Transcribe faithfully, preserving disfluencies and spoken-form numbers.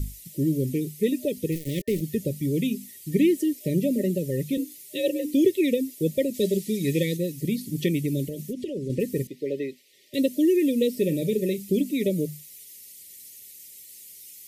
குழு ஒன்று ஹெலிகாப்டரில் நாட்டை விட்டு தப்பி ஓடி கிரீஸில் தஞ்சம் அடைந்த வழக்கில் அவர்களை துருக்கியிடம் ஒப்படைப்பதற்கு எதிராக கிரீஸ் உச்சநீதிமன்றம் உத்தரவு ஒன்றை பிறப்பித்துள்ளது. அந்த குழுவில் உள்ள சில நபர்களை துருக்கியிடம்